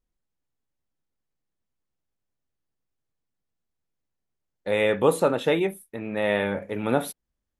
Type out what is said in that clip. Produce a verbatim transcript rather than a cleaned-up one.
آه، بص انا شايف ان آه، المنافسه